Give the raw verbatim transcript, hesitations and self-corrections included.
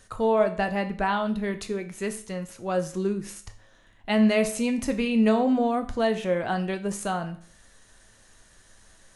cord that had bound her to existence was loosed, and there seemed to be no more pleasure under the sun.